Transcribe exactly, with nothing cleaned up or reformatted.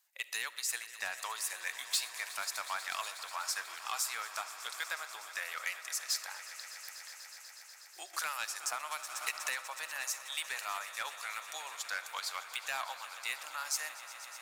Että jokin selittää toiselle yksinkertaistavan ja alentuvaan sävyyn asioita, jotka tämä tuntee jo entisestään. Ukrainalaiset sanovat, että jopa venäläiset liberaalit ja Ukrainan puolustajat voisivat pitää oman tietonaan sen,